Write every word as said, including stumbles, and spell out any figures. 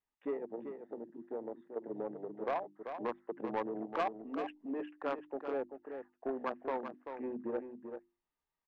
que é bom também que é o nosso património natural, o nosso património local, neste, neste caso concreto, com uma ação que